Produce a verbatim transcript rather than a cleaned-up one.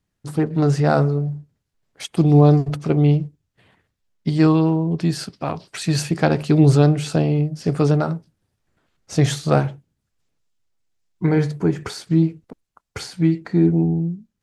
foi demasiado extenuante para mim e eu disse, pá, preciso ficar aqui uns anos sem, sem fazer nada, sem estudar. Mas depois percebi, percebi que